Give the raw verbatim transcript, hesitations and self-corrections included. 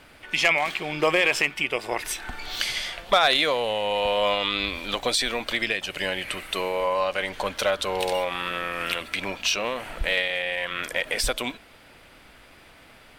Diciamo anche un dovere sentito forse. Ma io um, lo considero un privilegio prima di tutto aver incontrato um, Pinuccio, è, è, è stato un...